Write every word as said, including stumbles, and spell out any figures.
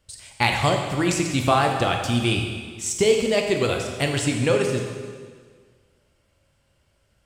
at hunt three sixty-five dot t v. Stay connected with us and receive notices